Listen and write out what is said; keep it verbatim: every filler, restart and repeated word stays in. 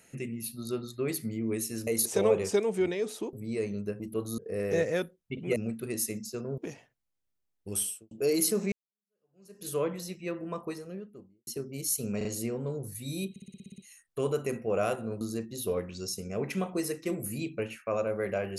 do início dos anos dois mil, esses da Você não, história. você não viu nem o Super? Vi ainda. E todos é, É, eu... que é muito recentes, eu não vi. O Su- Esse eu vi alguns episódios e vi alguma coisa no YouTube. Esse eu vi sim, mas eu não vi toda a temporada, não dos episódios, assim. A última coisa que eu vi, pra te falar a verdade,